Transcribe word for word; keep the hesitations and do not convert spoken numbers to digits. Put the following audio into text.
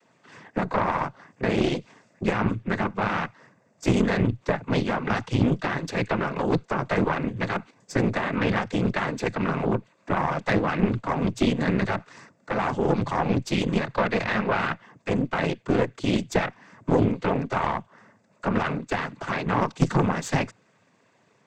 แล้วก็ได้ย้ำนะครับว่าจีนนั้นจะไม่ยอมละทิ้งการใช้กำลังอาวุธต่อไต้หวันนะครับซึ่งการไม่ละทิ้งการใช้กำลังอาวุธต่อไต้หวันของจีนนั้นนะครับกลาโหมของจีนเนี่ยก็ได้อ้างว่าเป็นไปเพื่อที่จะมุ่งตรงต่อกำลังจากภายนอกที่เข้ามาแทรก